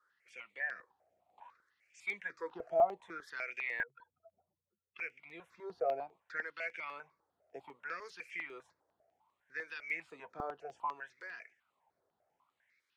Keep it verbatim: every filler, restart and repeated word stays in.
upside down. Simply take your power tools out of the amp, put a new fuse on it, turn it back on. If it blows the fuse, then that means that your power transformer is back.